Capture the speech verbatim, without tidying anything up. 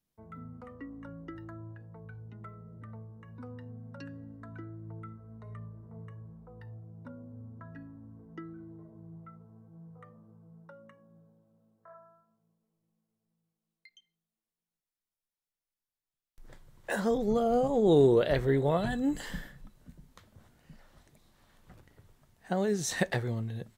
Hello, everyone. How is everyone